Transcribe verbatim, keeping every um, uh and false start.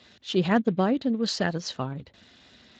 She had the bite and was satisfied.